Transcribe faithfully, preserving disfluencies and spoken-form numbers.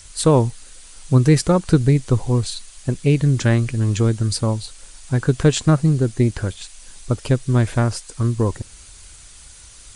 So, when they stopped to bait the horse, and ate and drank and enjoyed themselves, I could touch nothing that they touched, but kept my fast unbroken.